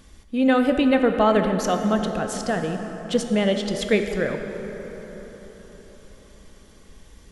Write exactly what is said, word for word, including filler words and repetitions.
You know, Hippie never bothered himself much about study, just managed to scrape through.